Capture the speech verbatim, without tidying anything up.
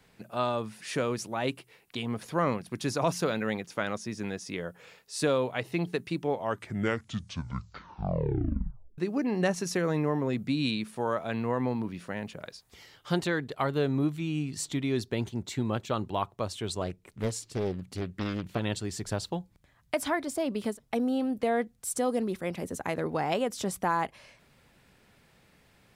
of shows like Game of Thrones, which is also entering its final season this year. So I think that people are connected to the code. They wouldn't necessarily normally be for a normal movie franchise. Hunter, are the movie studios banking too much on blockbusters like this to, to be financially successful? It's hard to say because, I mean, there are still going to be franchises either way. It's just that